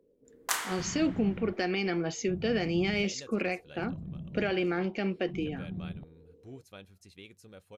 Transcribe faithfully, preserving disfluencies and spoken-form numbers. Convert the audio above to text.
El seu comportament amb la ciutadania és correcte, però li manca empatia.